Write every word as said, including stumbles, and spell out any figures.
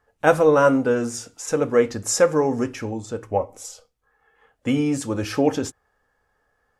Avalanders celebrated several rituals at once. These were the shortest